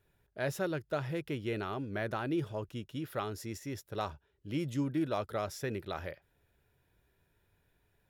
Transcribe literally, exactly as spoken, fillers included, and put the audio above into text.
ایسا لگتا ہے کہ یہ نام میدانی ہاکی کی فرانسیسی اصطلاح لی جیو ڈی لاکراس سے نکلا ہے۔